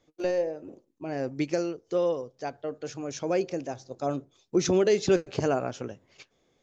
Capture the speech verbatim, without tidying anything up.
আসলে মানে বিকেল তো চারটা আটটার সময় সবাই খেলতে আসতো, কারণ ওই সময়টাই ছিল খেলার আসলে।